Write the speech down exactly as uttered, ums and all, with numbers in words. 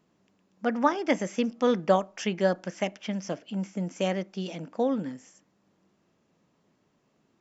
but why does a simple dot trigger perceptions of insincerity and coldness?